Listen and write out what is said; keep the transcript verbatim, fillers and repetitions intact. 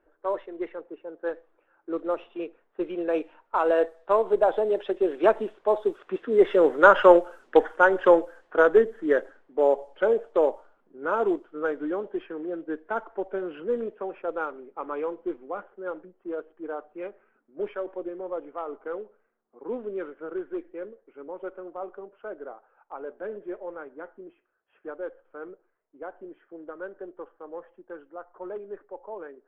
sto osiemdziesiąt tysięcy ludności cywilnej, ale to wydarzenie przecież w jakiś sposób wpisuje się w naszą powstańczą tradycję, bo często naród znajdujący się między tak potężnymi sąsiadami, a mający własne ambicje i aspiracje, musiał podejmować walkę również z ryzykiem, że może tę walkę przegra, ale będzie ona jakimś świadectwem, jakimś fundamentem tożsamości też dla kolejnych pokoleń,